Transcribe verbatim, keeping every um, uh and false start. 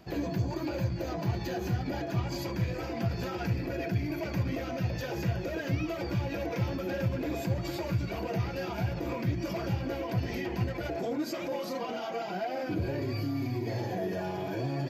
कौन सा बना रहा है?